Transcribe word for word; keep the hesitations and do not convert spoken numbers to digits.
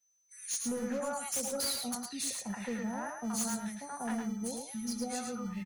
Le joueur propose ensuite à ses mains, en ramassant à nouveau divers objets.